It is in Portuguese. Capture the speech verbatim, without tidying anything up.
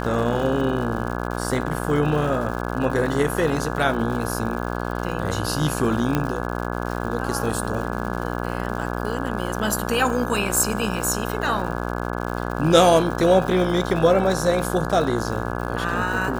Então, sempre foi uma, uma grande referência pra mim, assim. É, Recife, Olinda, toda a questão ah, histórica. É, bacana mesmo. Mas tu tem algum conhecido em Recife, não? Não, tem uma prima minha que mora, mas é em Fortaleza. Acho ah, que é um